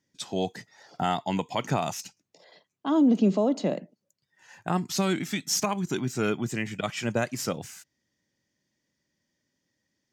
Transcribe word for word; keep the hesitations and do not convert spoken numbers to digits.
talk uh, on the podcast. I'm looking forward to it. Um, so if you start with with a, with an introduction about yourself.